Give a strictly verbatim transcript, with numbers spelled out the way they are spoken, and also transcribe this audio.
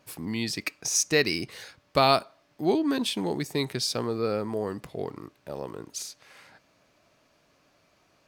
music steady, but we'll mention what we think are some of the more important elements.